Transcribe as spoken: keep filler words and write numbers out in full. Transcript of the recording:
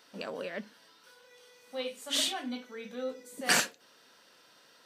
I get weird. Wait, somebody on Nick Reboot said